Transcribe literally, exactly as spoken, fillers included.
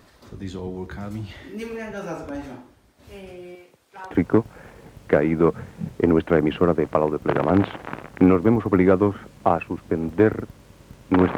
Dice Owurkami. Rico, caído en nuestra emisora de Palau de Plegamans, nos vemos obligados a suspender nuestra